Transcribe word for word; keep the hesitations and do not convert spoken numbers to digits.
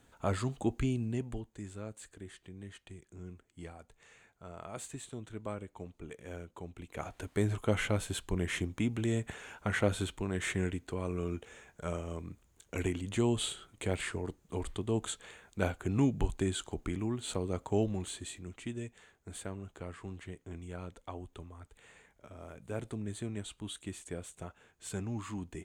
Ajung copiii nebotezați creștinește în iad? Asta este o întrebare comple- complicată, pentru că așa se spune și în Biblie, așa se spune și în ritualul uh, religios, chiar și or- ortodox. Dacă nu botezi copilul sau dacă omul se sinucide, înseamnă că ajunge în iad automat. Uh, dar Dumnezeu ne-a spus chestia asta, să nu judeci.